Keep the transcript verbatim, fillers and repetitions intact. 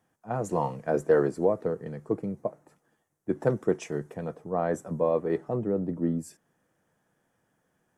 As long as there is water in a cooking pot, the temperature cannot rise above a hundred degrees.